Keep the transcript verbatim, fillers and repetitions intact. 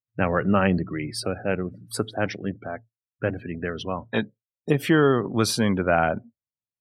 Now we're at nine degrees, so it had a substantial impact benefiting there as well. And if you're listening to that